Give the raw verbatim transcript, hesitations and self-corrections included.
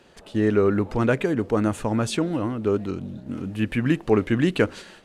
qui est le, le point d'accueil, le point d'information hein, de, de, du public pour le public.